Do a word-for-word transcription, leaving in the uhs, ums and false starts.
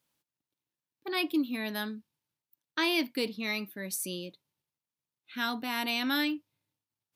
But I can hear them. I have good hearing for a seed. How bad am I?